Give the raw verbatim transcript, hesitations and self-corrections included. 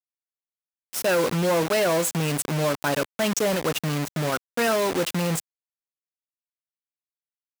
So more whales means more phytoplankton, which means more krill, which means